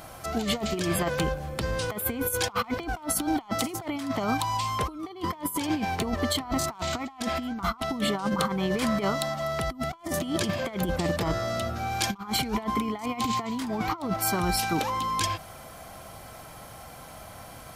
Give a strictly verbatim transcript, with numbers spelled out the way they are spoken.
पूजा केली जाते. तसेच पहाटेपासून रात्रीपर्यंत कुंडलिकाचे नित्योपचार, काकड आरती, महापूजा, महानैवेद्य, धूपारती इत्यादी करतात. महाशिवरात्रीला या ठिकाणी मोठा उत्सव असतो.